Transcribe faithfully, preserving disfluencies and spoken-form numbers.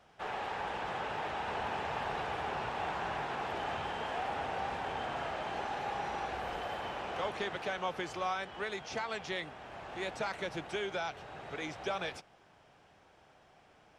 Goalkeeper came off his line, really challenging the attacker to do that, but he's done it.